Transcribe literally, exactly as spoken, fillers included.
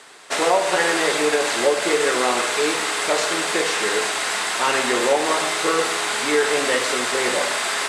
twelve HireNet units located around eight custom fixtures on a Euroma Perf Gear Indexing table.